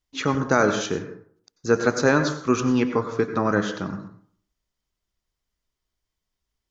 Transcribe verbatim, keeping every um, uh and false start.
ciąg dalszy, zatracając w próżninie pochwytną resztę.